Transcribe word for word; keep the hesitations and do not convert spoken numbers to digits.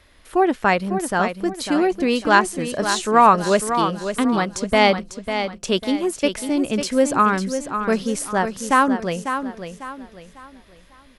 fortified himself with two or three glasses of strong whiskey, and went to bed, taking his vixen into his arms, where he slept soundly.